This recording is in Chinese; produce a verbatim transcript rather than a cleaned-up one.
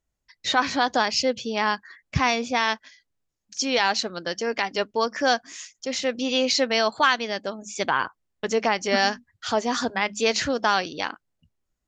刷刷短视频啊，看一下剧啊什么的，就是感觉播客就是毕竟是没有画面的东西吧，我就感觉好像很难接触到一样。